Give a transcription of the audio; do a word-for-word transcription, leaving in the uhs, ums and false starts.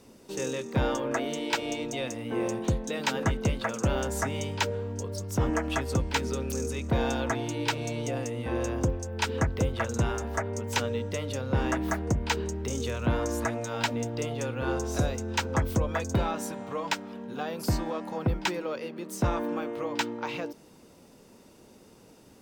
hlele kaunini yeah yeah lengani dangerous uzothanda umshito bizo ncinze gari yeah yeah danger life uthanda danger life dangerous lengani dangerous hey I'm from Ekasi bro lying suwa khona impilo a bit tough my bro I had